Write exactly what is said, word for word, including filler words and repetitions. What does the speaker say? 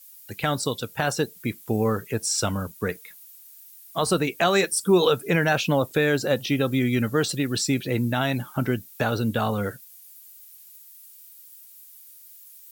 the council to pass it before its summer break. Also, the Elliott School of International Affairs at G W University received a nine hundred thousand dollars